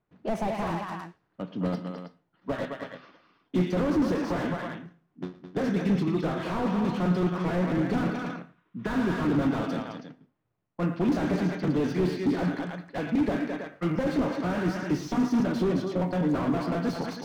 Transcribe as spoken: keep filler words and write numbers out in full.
Yes, I can. Not too bad. Right. If terrorism is a crime, let's begin to look at how do we handle crime in Ghana. That's the fundamental thing. When police are getting investigations, I, I, I think that prevention of crime is, is something that's so important in our national discourse.